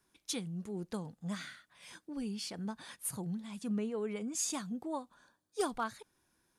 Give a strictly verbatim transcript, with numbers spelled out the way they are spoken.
真不懂啊，为什么从来就没有人想过要把黑